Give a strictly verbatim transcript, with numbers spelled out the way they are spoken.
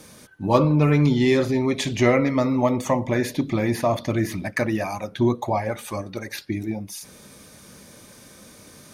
Wandering years in which a journeyman went from place to place after his lekker jaren to acquire further experience.